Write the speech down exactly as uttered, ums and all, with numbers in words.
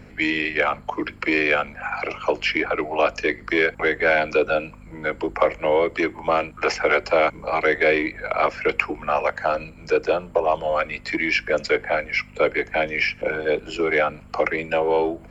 بێ یان کورد بێ یان هەر خەڵکی هەر وڵاتێک بێ ڕێگایان دەدەن بپەڕنەوە بێگومان لە سەرەتا ڕێگای ئافرەت و مناڵەکان دەدەن بەڵام ئەوانی تریش گەنجەکانیش قوتابیەکانیش زۆریان پەڕینەوە و